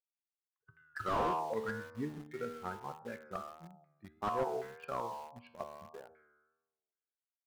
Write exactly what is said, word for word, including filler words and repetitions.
Kraus organisierte für das Heimatwerk Sachsen die Feierumschau in Schwarzenberg.